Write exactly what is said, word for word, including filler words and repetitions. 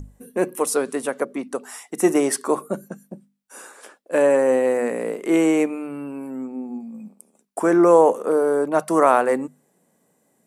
forse avete già capito, è tedesco. eh, e mh, quello eh, naturale